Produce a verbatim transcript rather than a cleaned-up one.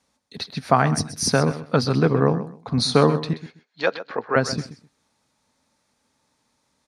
It defines itself as a liberal, conservative, yet progressive.